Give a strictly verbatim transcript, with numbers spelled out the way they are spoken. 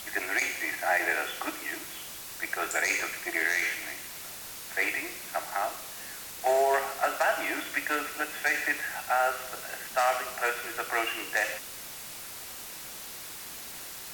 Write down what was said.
You can read this either as good news, because the rate of deterioration is fading somehow, or as bad news, because, let's face it, as a starving person is approaching death.